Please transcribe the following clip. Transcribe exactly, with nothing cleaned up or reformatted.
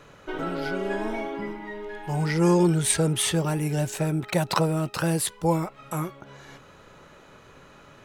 Bonjour. Bonjour, nous sommes sur Aligre F M quatre-vingt-treize point un.